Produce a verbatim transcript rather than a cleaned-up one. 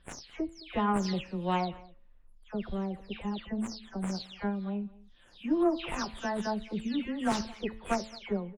Sit down, Mister White, replied the captain somewhat sternly. You will capsize us if you do not sit quite still.